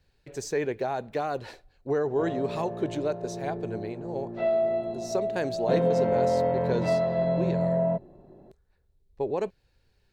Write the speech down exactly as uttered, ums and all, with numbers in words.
To say to God, God, where were you? How could you let this happen to me? No, sometimes life is a mess because we are. But what about